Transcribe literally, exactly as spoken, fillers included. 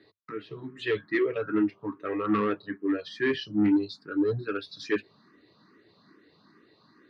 El seu objectiu era transportar una nova tripulació i subministraments de l'estació espacial.